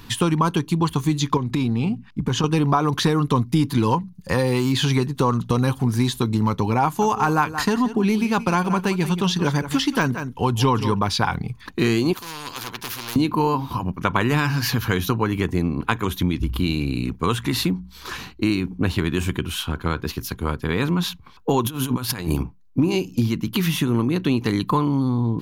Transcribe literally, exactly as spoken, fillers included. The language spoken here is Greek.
Στο ρημάτιο κύμπο στο Fiji Contini, οι περισσότεροι μάλλον ξέρουν τον τίτλο, ε, ίσως γιατί τον, τον έχουν δει στον κινηματογράφο, αλλά ξέρουμε πολύ λίγα πράγματα για αυτόν τον συγγραφέα. Ποιος ήταν ο Τζόρτζιο Μπασάνι? Ε, Νίκο, αγαπητό φίλε Νίκο, από τα παλιά, σε ευχαριστώ πολύ για την άκρως τιμητική πρόσκληση. Ε, να χαιρετήσω και τους ακροατές και τις ακροατερές μας. Ο Τζόρτζιο Μπασάνι, μια ηγετική φυσιογνωμία των Ιταλικών